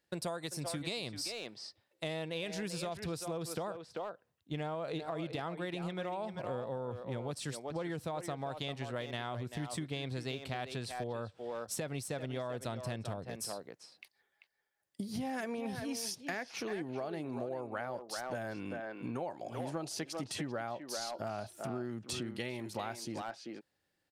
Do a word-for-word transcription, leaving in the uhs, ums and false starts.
targets in two games. And Andrews is off to a slow start. You know, are you downgrading him at all? Or, or you know, what's your what are your thoughts on Mark Andrews right now, who through two games has eight catches for seventy-seven yards on ten targets? Yeah, I mean, yeah, he's, I mean, he's actually, actually running, running more routes, routes than, than normal. normal. He's run sixty-two, he's run sixty-two routes, routes uh, through, uh, through two games, games last season. Last season.